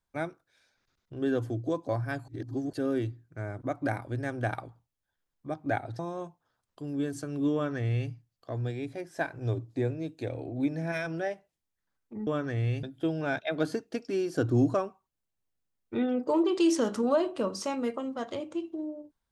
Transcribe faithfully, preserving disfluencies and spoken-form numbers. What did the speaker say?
lắm. Bây giờ Phú Quốc có hai khu địa khu vui chơi là Bắc đảo với Nam đảo. Bắc đảo có công viên Sun World này, có mấy cái khách sạn nổi tiếng như kiểu Winham đấy. Ừ. World này, nói chung là em có thích thích đi sở thú không? Ừ, cũng thích đi sở thú ấy, kiểu xem mấy con vật ấy, thích